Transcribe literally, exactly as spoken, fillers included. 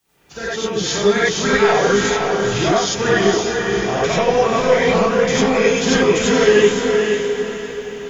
Sections for the next three hours, just for you. A total of eight hundred twenty-two.